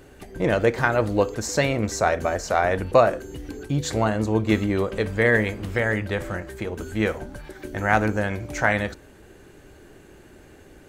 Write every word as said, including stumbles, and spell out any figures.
You know, they kind of look the same side by side, but each lens will give you a very, very different field of view. And rather than trying to